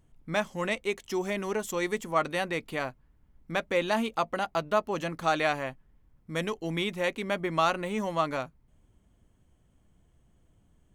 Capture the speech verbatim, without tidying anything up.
ਮੈਂ ਹੁਣੇ ਇੱਕ ਚੂਹੇ ਨੂੰ ਰਸੋਈ ਵਿੱਚ ਵੜਦਿਆਂ ਦੇਖਿਆ। ਮੈਂ ਪਹਿਲਾਂ ਹੀ ਆਪਣਾ ਅੱਧਾ ਭੋਜਨ ਖਾ ਲਿਆ ਹੈ। ਮੈਨੂੰ ਉਮੀਦ ਹੈ ਕਿ ਮੈਂ ਬਿਮਾਰ ਨਹੀਂ ਹੋਵਾਂਗਾ।